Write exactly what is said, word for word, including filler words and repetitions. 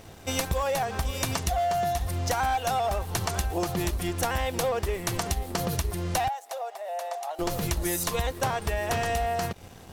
You go Yankee, Jalo, oh baby, time no day. Let's go there. I know you wait to enter there.